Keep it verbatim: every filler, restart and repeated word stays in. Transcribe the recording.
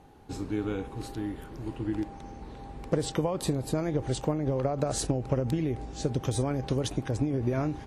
Zadeve, ko ste jih ugotovili? Preiskovalci Nacionalnega preiskovalnega urada smo uporabili za dokazovanje tovrstnih kaznivih dejanj